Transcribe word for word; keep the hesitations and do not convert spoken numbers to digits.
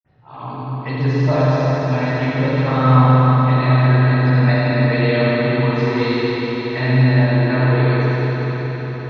Um, it just sucks when you put time and effort into making a video for people's views and then nobody goes to see it.